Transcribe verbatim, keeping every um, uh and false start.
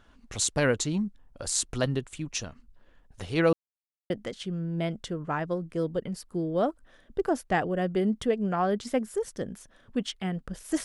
prosperity, a splendid future. The hero that she meant to rival Gilbert in schoolwork, because that would have been to acknowledge his existence, which Anne persisted